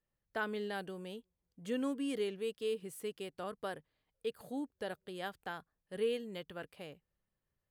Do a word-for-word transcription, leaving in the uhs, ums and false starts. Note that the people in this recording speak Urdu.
تامل ناڈو میں جنوبی ریلوے کے حصے کے طور پر ایک خوب ترقی یافتہ ریل نیٹ ورک ہے۔